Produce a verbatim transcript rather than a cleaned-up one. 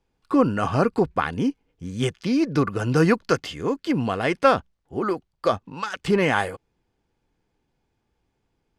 को नहरको पानी यति दुर्गन्धयुक्त थियो कि मलाई त हुलुक्क माथि नै आयो।